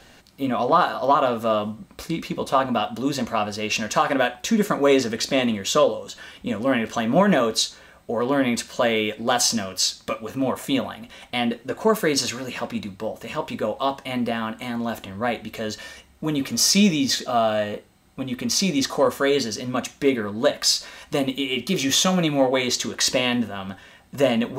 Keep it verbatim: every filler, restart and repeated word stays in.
you know, a lot, a lot of uh, people talking about blues improvisation are talking about two different ways of expanding your solos. You know, learning to play more notes or learning to play less notes, but with more feeling. And the core phrases really help you do both. They help you go up and down and left and right, because when you can see these, uh, when you can see these core phrases in much bigger licks, then it gives you so many more ways to expand them than